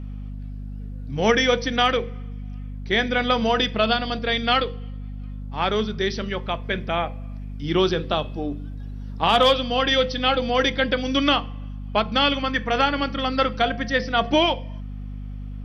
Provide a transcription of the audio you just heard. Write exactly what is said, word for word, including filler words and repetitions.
మోడీ వచ్చినాడు, కేంద్రంలో మోడీ ప్రధానమంత్రి అయినాడు. ఆ రోజు దేశం యొక్క అప్పు ఎంత, ఈ రోజు ఎంత అప్పు? ఆ రోజు మోడీ వచ్చినాడు, మోడీ కంటే ముందున్న పద్నాలుగు మంది ప్రధానమంత్రులందరూ కలిపి చేసిన అప్పు